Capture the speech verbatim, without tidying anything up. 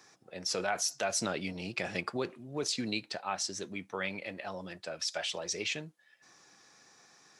And so that's that's not unique. I think what what's unique to us is that we bring an element of specialization